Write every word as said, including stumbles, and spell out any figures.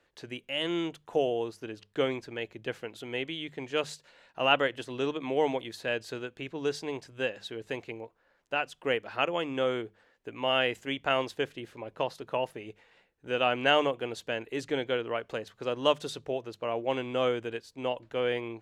to the end cause that is going to make a difference. And maybe you can just elaborate just a little bit more on what you said so that people listening to this who are thinking, well, that's great, but how do I know that my three pounds fifty for my Costa coffee that I'm now not going to spend is going to go to the right place? Because I'd love to support this, but I want to know that it's not going